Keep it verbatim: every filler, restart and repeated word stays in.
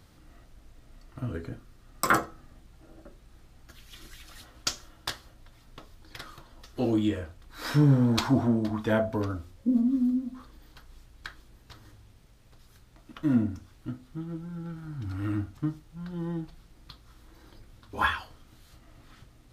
Ah, lecker. Oh yeah. Ooh, ooh, ooh, that burn. Ooh. Mm. Mm-hmm. Wow.